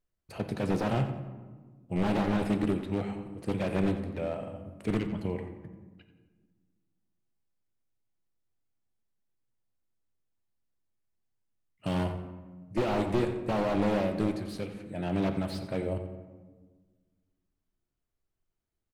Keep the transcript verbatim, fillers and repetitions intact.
تحط كذا زرعة، والمية دي عمالة تجري وتروح وترجع تاني بال- بتجري الموتور. اه، دي ايديا دعوة اللي هي دو ات يور سيلف، يعني اعملها بنفسك. ايوه.